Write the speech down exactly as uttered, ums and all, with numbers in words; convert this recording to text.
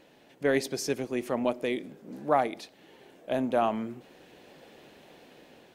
very specifically from what they write. And um,